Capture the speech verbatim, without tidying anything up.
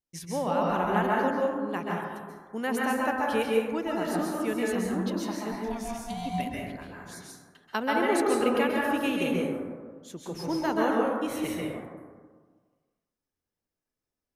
Lisboa para hablar con Lagarde, una startup que puede dar soluciones a muchas agencias y venderlas. Hablaremos con Ricardo Figueiredo, su cofundador y C E O.